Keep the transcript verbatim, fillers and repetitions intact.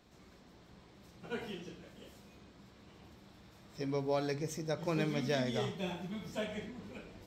Simba ball लेके सीधा कोने में जाएगा।